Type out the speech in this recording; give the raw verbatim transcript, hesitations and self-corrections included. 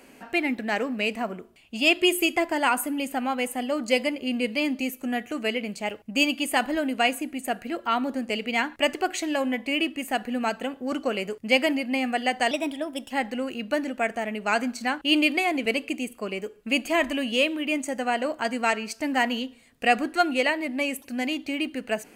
తప్పేనంటున్నారు మేధావులు. ఏపీ శీతాకాల అసెంబ్లీ సమావేశాల్లో జగన్ ఈ నిర్ణయం తీసుకున్నట్లు వెల్లడించారు. దీనికి సభలోని వైసీపీ సభ్యులు ఆమోదం తెలిపినా ప్రతిపక్షంలో ఉన్న టీడీపీ సభ్యులు మాత్రం ఊరుకోలేదు. జగన్ నిర్ణయం వల్ల తల్లిదండ్రులు, విద్యార్థులు ఇబ్బందులు పడతారని వాదించినా ఈ నిర్ణయాన్ని వెనక్కి తీసుకోలేదు. విద్యార్థులు ఏ మీడియం చదవాలో అది వారి ఇష్టం గాని ప్రభుత్వం ఎలా నిర్ణయిస్తుందని టీడీపీ ప్రశ్న